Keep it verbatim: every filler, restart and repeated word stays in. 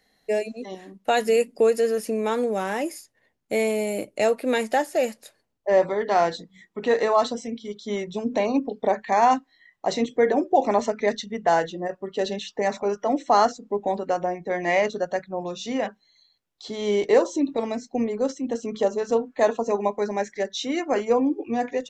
E aí, Sim. fazer coisas assim manuais é, é o que mais dá certo. É verdade. Porque eu acho assim que, que de um tempo pra cá a gente perdeu um pouco a nossa criatividade, né? Porque a gente tem as coisas tão fácil por conta da, da internet, da tecnologia, que eu sinto, pelo menos comigo, eu sinto assim que às vezes eu quero fazer alguma coisa mais criativa e eu não- minha